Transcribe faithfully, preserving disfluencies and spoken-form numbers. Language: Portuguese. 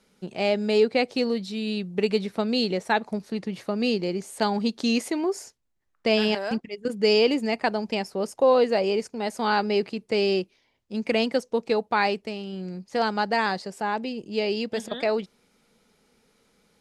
É meio que aquilo de briga de família, sabe? Conflito de família. Eles são riquíssimos, têm as Aham. empresas deles, né? Cada um tem as suas coisas. Aí eles começam a meio que ter encrencas porque o pai tem, sei lá, madrasta, sabe? E aí o pessoal Uhum. quer o